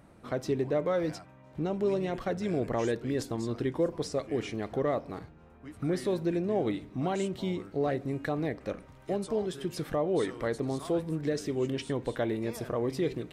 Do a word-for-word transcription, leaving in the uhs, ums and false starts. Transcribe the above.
хотели добавить, нам было необходимо управлять местом внутри корпуса очень аккуратно. Мы создали новый, маленький Lightning коннектор. Он полностью цифровой, поэтому он создан для сегодняшнего поколения цифровой техники.